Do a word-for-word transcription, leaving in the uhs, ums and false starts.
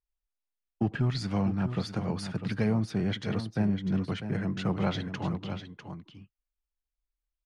Upiór zwolna prostował swe drgające jeszcze rozpędnym pośpiechem przeobrażeń członki.